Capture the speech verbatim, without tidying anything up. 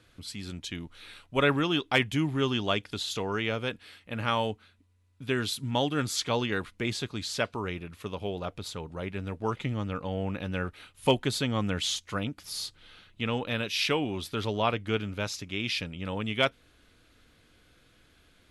season two. What I really, I do really like the story of it, and how there's Mulder and Scully are basically separated for the whole episode, right? And they're working on their own, and they're focusing on their strengths, you know, and it shows there's a lot of good investigation, you know, and you got